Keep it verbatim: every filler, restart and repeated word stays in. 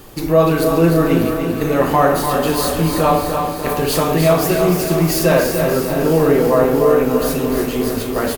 brothers liberty in their hearts to just speak up if there's something else that needs to be said for the glory of our Lord and our Savior Jesus Christ.